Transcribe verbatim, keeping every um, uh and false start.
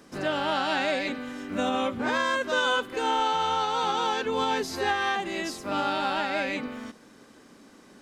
died, the wrath of God was satisfied.